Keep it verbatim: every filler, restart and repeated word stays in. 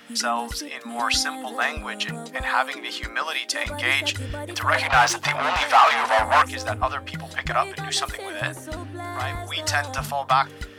themselves in more simple language and, and having the humility to engage and to recognize that the only value of our work is that other people pick it up and do something with it, right? We tend to fall back